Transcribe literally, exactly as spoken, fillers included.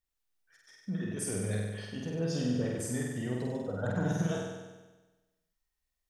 で、ですよね。イタリア人みたいですねって言おうと思ったら